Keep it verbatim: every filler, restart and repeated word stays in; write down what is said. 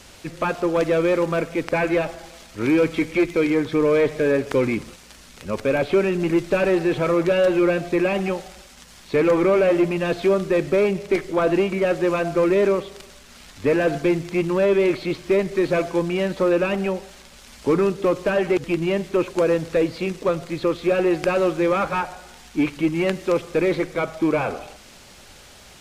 El Pato, Guayabero, Marquetalia, Río Chiquito y el suroeste del Tolima. En operaciones militares desarrolladas durante el año, se logró la eliminación de veinte cuadrillas de bandoleros de las veintinueve existentes al comienzo del año, con un total de quinientos cuarenta y cinco antisociales dados de baja y quinientos trece capturados.